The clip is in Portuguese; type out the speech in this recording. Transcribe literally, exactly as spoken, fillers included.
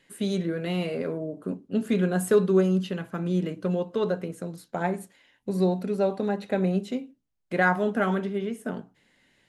filho, né? O, um filho nasceu doente na família e tomou toda a atenção dos pais, os outros automaticamente gravam trauma de rejeição.